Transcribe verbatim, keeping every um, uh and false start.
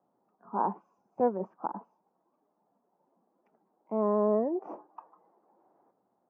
class, service class. And